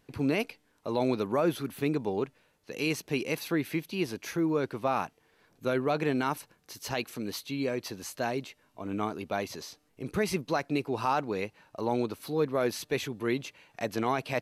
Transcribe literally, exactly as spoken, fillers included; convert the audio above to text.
Neck, along with a rosewood fingerboard, the E S P F three fifty is a true work of art, though rugged enough to take from the studio to the stage on a nightly basis. Impressive black nickel hardware, along with the Floyd Rose special bridge, adds an eye-catching